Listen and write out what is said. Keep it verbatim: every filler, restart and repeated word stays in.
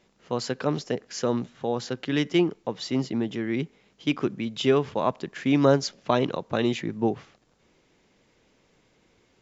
for for circulating obscene imagery he could be jailed for up to three months fined or punished with both